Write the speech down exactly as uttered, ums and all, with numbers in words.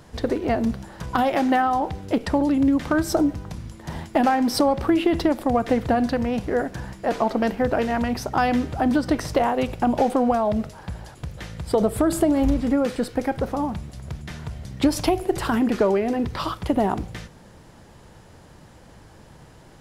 to the end. I am now a totally new person, and I'm so appreciative for what they've done to me here at Ultimate Hair Dynamics. I'm, I'm just ecstatic, I'm overwhelmed. So the first thing they need to do is just pick up the phone. Just take the time to go in and talk to them.